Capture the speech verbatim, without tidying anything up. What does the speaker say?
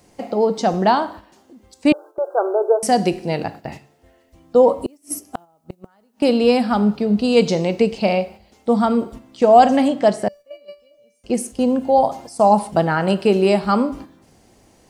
तो चमड़ा फिर तो चमड़े जैसा दिखने लगता है। तो इस बीमारी के लिए हम, क्योंकि ये जेनेटिक है, तो हम क्योर नहीं कर सकते, लेकिन इसकी स्किन को सॉफ्ट बनाने के लिए हम